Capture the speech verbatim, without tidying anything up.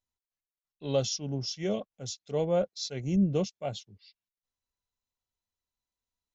La solució es troba seguint dos passos.